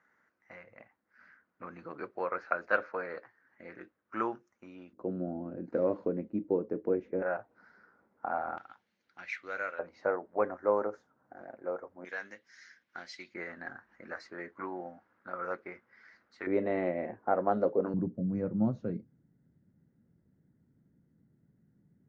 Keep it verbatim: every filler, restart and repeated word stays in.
Eh, lo único que puedo resaltar fue el club y cómo el trabajo en equipo te puede llegar a, a ayudar a realizar buenos logros, uh, logros muy grandes. Así que nada, el A C B Club, la verdad que se viene armando con un grupo muy hermoso y